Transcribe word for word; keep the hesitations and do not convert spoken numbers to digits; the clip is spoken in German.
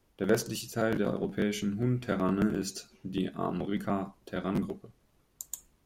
Der westliche Teil der Europäischen Hun-Teranne ist die Armorica-Terrangruppe.